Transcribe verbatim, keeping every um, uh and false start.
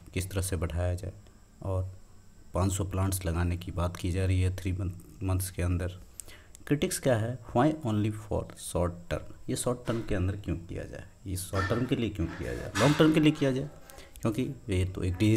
किस तरह से बढ़ाया जाए। और पाँच सौ प्लांट्स लगाने की बात की जा रही है थ्री मंथ्स के अंदर। क्रिटिक्स क्या है, why only for short term, ये शॉर्ट टर्म के अंदर क्यों किया जाए, ये शॉर्ट टर्म के लिए क्यों किया जाए, लॉन्ग टर्म के लिए किया जाए, क्योंकि ये तो एक